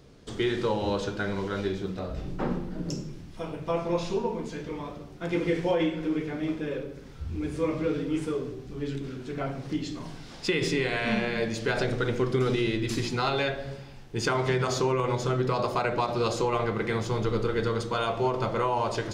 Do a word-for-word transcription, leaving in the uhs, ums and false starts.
Spirito si ottengono grandi risultati. Fare reparto da solo come ti sei trovato? Anche perché poi teoricamente mezz'ora prima dell'inizio dovevi giocare con Fish, no? Sì, sì, eh, dispiace anche per l'infortunio di, di Fishnall. Diciamo che da solo non sono abituato a fare reparto da solo, anche perché non sono un giocatore che gioca a spalle alla porta, però cerco